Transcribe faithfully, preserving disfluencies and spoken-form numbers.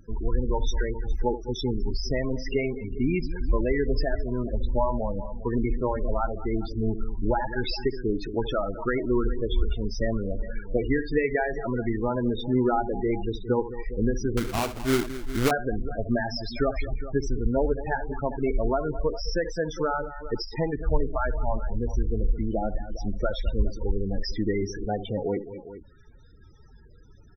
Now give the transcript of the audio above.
We're going to go straight to float fishing with salmon, skate, and beads. But later this afternoon and tomorrow morning, we're going to be throwing a lot of Dave's new whacker stick baits, which are a great lure to fish for king salmon with. But here today, guys, I'm going to be running this new rod that Dave just built, and this is an absolute weapon of mass destruction. This is a Nova Tackle Company eleven foot six inch rod. It's ten to twenty-five pounds, and this is going to feed on some fresh kings over the next two days, and I can't wait.